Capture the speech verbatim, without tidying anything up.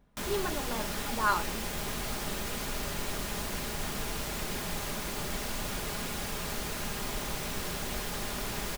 นี่มันโรงแรมห้าดาวนะ